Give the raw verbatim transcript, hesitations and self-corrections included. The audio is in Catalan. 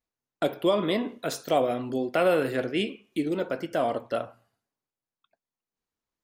Actualment es troba envoltada de jardí i d'una petita horta.